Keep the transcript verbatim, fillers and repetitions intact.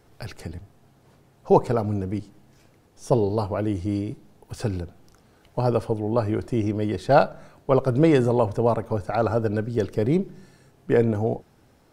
الكلم، هو كلام النبي صلى الله عليه وسلم، وهذا فضل الله يؤتيه من يشاء. ولقد ميز الله تبارك وتعالى هذا النبي الكريم بأنه